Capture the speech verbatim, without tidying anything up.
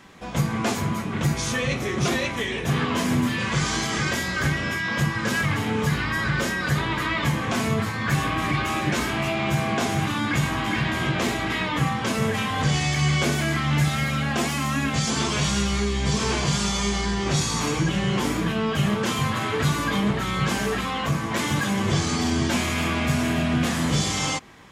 Shake it, shake it.